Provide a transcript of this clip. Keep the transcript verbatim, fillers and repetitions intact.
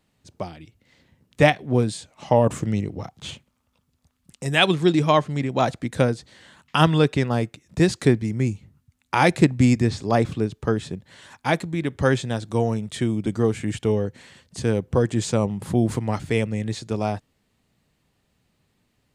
body. That was hard for me to watch. And that was really hard for me to watch because I'm looking like this could be me. I could be this lifeless person. I could be the person that's going to the grocery store to purchase some food for my family, and this is the last